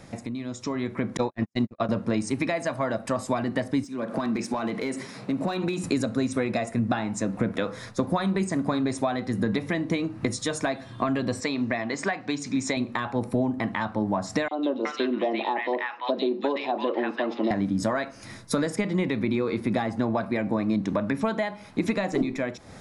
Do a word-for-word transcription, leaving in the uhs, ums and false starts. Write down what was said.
You guys can, you know, store your crypto and send to other places. If you guys have heard of Trust Wallet, that's basically what Coinbase Wallet is. And Coinbase is a place where you guys can buy and sell crypto. So Coinbase and Coinbase Wallet is the different thing. It's just like under the same brand. It's like basically saying Apple phone and Apple Watch. They're under the same brand Apple, but they both have their own functionalities. All right. So let's get into the video if you guys know what we are going into. But before that, if you guys are new to our channel,